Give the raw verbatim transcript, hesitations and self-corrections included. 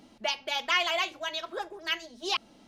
แดกแดกได้ไรได้ทุกวันนี้ก็เพื่อนคุณนั้นอีเหี้ย